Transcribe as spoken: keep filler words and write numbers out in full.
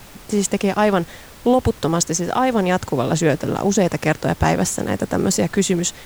siis tekee aivan loputtomasti, siis aivan jatkuvalla syötöllä useita kertoja päivässä näitä tämmöisiä kysymys,